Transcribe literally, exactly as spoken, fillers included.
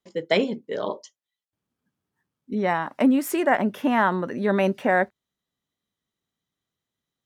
that they had built. Yeah. And you see that in Cam, your main character.